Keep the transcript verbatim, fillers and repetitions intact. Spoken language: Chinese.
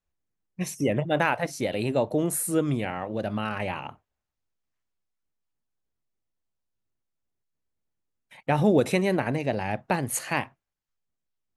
他写那么大，他写了一个公司名儿，我的妈呀！然后我天天拿那个来拌菜。